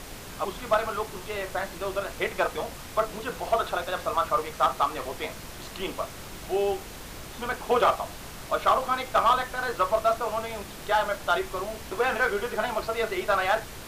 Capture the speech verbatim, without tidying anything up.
अब उसके बारे में लोग उनके फैंस इधर उधर हेट करते हो, बट मुझे बहुत अच्छा लगता है जब सलमान शाहरुख एक साथ सामने होते हैं स्क्रीन पर, वो उसमें मैं खो जाता हूँ। और शाहरुख खान एक कमाल एक्टर है, जबरदस्त है, उन्होंने क्या मैं तारीफ करूँ। तो भैया मेरा वीडियो दिखाने का मकसद यही था ना यार